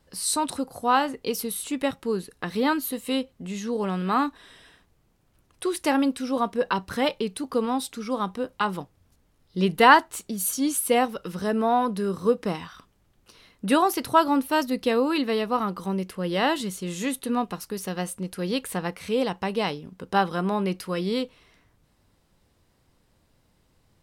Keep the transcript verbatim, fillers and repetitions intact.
s'entrecroisent et se superposent. Rien ne se fait du jour au lendemain. Tout se termine toujours un peu après et tout commence toujours un peu avant. Les dates ici servent vraiment de repères. Durant ces trois grandes phases de chaos, il va y avoir un grand nettoyage et c'est justement parce que ça va se nettoyer que ça va créer la pagaille. On ne peut pas vraiment nettoyer